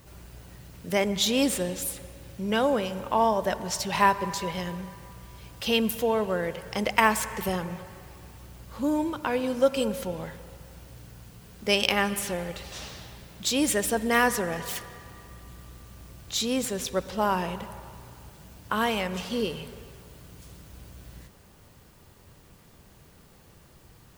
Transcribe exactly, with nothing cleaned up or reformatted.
Then Jesus, knowing all that was to happen to him, came forward and asked them, "Whom are you looking for?" They answered, "Jesus of Nazareth." Jesus replied, "I am he."